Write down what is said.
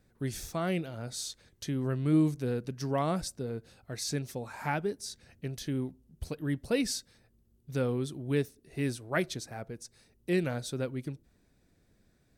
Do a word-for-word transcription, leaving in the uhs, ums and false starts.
refine us, to remove the the dross, the our sinful habits, and to pl- replace those with his righteous habits in us, so that we can